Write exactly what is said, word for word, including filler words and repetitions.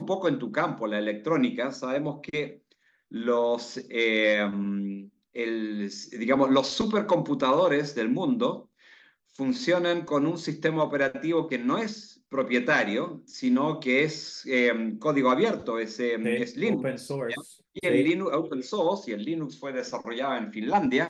un poco en tu campo, la electrónica, sabemos que los, eh, el, digamos, los supercomputadores del mundo funcionan con un sistema operativo que no es propietario, sino que es eh, código abierto, es, eh, sí, es Linux. Open source. Y el sí. Linux, open source, y el Linux fue desarrollado en Finlandia.